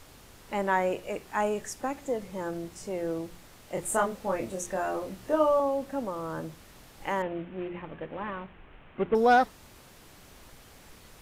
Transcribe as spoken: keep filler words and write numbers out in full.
And I, I expected him to, at some point, just go, oh, come on, and we'd have a good laugh. But the laugh